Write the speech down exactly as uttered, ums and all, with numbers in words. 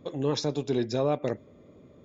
no ha estat utilitzada per